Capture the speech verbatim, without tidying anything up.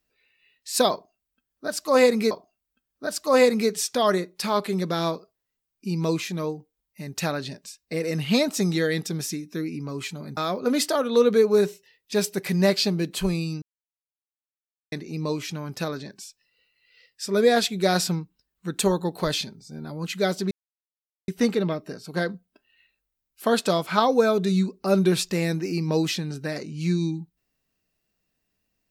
So let's go ahead and get let's go ahead and get started talking about emotional intelligence and enhancing your intimacy through emotional intelligence. Uh, let me start a little bit with just the connection between and emotional intelligence. So let me ask you guys some rhetorical questions, and I want you guys to be thinking about this, okay? First off, how well do you understand the emotions that you